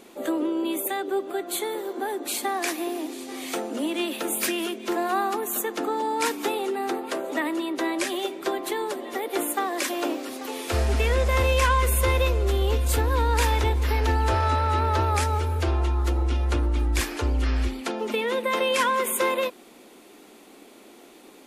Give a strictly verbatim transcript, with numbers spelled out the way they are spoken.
तुमने सब कुछ बख्शा है, मेरे हिस्से का उसको देना, दाने दाने को जो तरसा है, दिल दरिया सर नीचा रखना, दिल दरिया सर